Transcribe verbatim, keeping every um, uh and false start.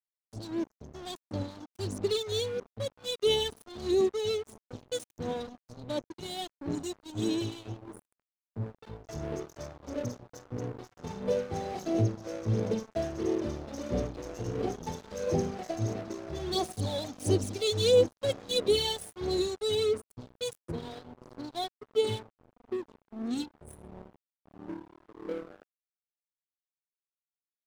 Взгляни под небесную высь, и солнце в ответ улыбнись. На солнце взгляни под небесную высь, и солнце в ответ улыбнись.